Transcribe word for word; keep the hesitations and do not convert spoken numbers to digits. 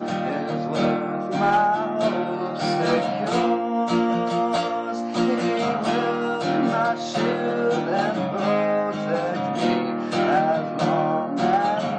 is worth my hopes and yours. He will be my shield and protect me as long